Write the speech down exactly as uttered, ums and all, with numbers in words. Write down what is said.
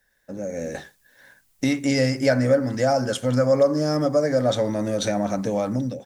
O sea que- Y, y- y a nivel mundial, después de Bolonia, me parece que es la segunda universidad más antigua del mundo.